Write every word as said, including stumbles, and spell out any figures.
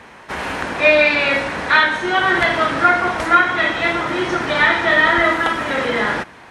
Eh, acciones de control popular que aquí hemos dicho que hay que darle una prioridad.